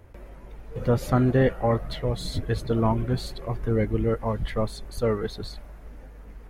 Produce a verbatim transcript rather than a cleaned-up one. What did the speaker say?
The Sunday Orthros is the longest of the regular Orthros services.